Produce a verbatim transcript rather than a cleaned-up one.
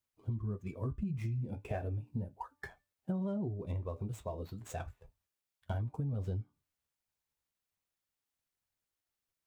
member of the R P G Academy Network. Hello, and welcome to Swallows of the South. I'm Quinn Wilson.